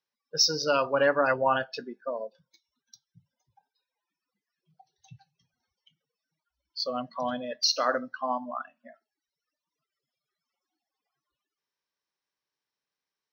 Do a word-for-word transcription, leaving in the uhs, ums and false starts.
This is uh, whatever I want it to be called. So I'm calling it Stardom Comm Line here.